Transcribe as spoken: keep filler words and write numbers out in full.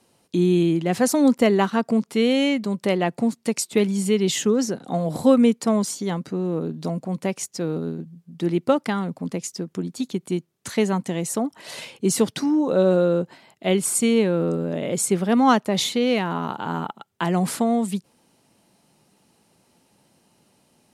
Et la façon dont elle l'a raconté, dont elle a contextualisé les choses, en remettant aussi un peu dans le contexte de l'époque, hein, le contexte politique était très intéressant. Et surtout, euh, elle, s'est, euh, elle s'est vraiment attachée à, à, à l'enfant victime.